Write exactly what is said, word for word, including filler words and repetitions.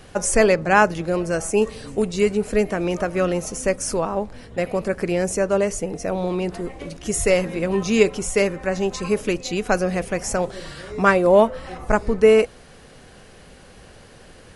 Celebrado, digamos assim, o Dia de Enfrentamento à Violência Sexual, né, contra criança e adolescência. É um momento que serve, é um dia que serve para a gente refletir, fazer uma reflexão maior, para poder